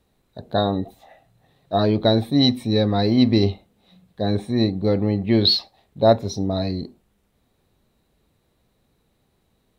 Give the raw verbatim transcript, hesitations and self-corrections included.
account. Uh, you can see it here, my eBay. You can see Godwin Juice. That is my